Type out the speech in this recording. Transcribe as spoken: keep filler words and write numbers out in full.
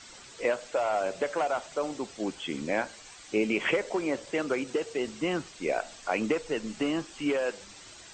essa declaração do Putin, né? Ele reconhecendo a independência, a independência